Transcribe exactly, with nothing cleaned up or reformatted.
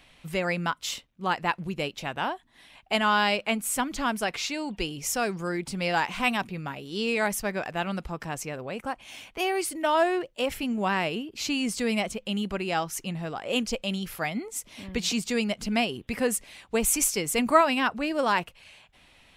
very much like that with each other. And I and sometimes like she'll be so rude to me, like hang up in my ear. I spoke about that on the podcast the other week. Like there is no effing way she is doing that to anybody else in her life and to any friends, mm. but she's doing that to me because we're sisters. And growing up, we were like,